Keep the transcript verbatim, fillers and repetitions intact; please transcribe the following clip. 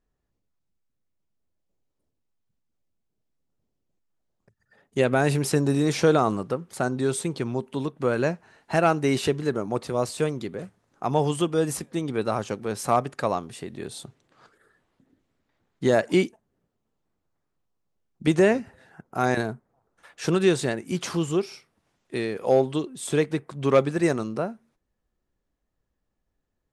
Ya ben şimdi senin dediğini şöyle anladım. Sen diyorsun ki mutluluk böyle her an değişebilir mi? Motivasyon gibi. Ama huzur böyle disiplin gibi daha çok böyle sabit kalan bir şey diyorsun. Ya i- bir de aynen. Şunu diyorsun yani iç huzur e, oldu sürekli durabilir yanında.